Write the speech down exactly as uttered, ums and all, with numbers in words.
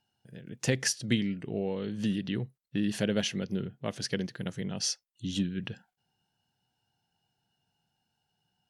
text, bild och video i Fediversumet nu. Varför ska det inte kunna finnas ljud?